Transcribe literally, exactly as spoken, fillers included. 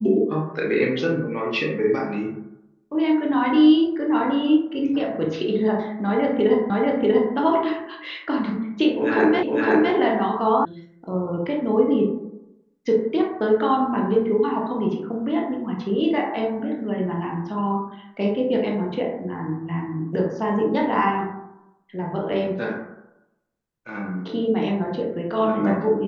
Bố khóc tại vì em rất muốn nói chuyện với bạn ý. Ôi em cứ nói đi, cứ nói đi, kinh nghiệm của chị là nói được thì là nói được thì là tốt. Còn chị cũng không biết cũng không biết là nó có ờ, kết nối gì trực tiếp tới con bằng nghiên cứu khoa học không thì chị không biết, nhưng mà chí ít là em biết người mà làm cho cái cái việc em nói chuyện là làm được xoa dịu nhất là ai không? Là vợ em. Dạ. À, Khi mà em nói chuyện với con, ví dụ như